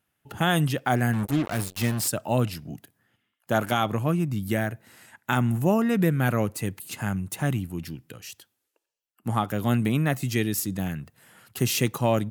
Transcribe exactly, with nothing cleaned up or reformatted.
پنج علنگو از جنس عاج بود. در قبرهای دیگر اموال به مراتب کمتری وجود داشت. محققان به این نتیجه رسیدند که شکار